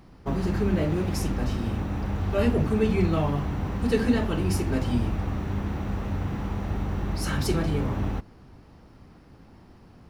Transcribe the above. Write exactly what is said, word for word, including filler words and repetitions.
เพื่อจะขึ้นบันไดเลื่อนอีกสิบนาทีแล้วให้ผมขึ้นไปยืนรอเพื่อจะขึ้นแอร์พอร์ตอีกสิบนาทีสามสิบนาทีหรอ